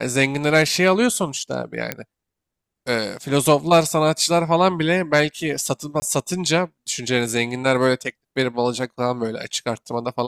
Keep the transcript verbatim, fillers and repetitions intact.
Yani zenginler her şeyi alıyor sonuçta abi yani. Ee, filozoflar, sanatçılar falan bile belki satılmaz satınca düşüncelerini zenginler böyle teklif verip alacak falan böyle açık arttırmada falan